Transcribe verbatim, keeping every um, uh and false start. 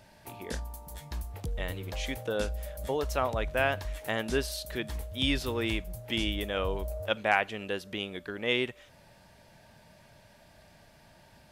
here. And you can shoot the bullets out like that, and this could easily be, you know, imagined as being a grenade.